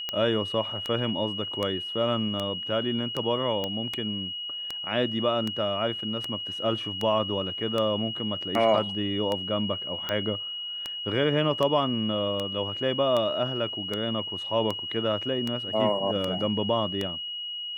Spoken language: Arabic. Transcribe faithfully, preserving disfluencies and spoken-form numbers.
ايوه صح، فاهم قصدك كويس فعلا. آه، بيتهيألي ان انت بره ممكن عادي بقى، انت عارف الناس ما بتسألش في بعض ولا كده، ممكن ما تلاقيش اه. حد يقف جنبك او حاجة. غير هنا طبعا، آه، لو هتلاقي بقى اهلك وجيرانك واصحابك وكده، هتلاقي الناس اه. اكيد اه آه، فاهم. جنب بعض يعني.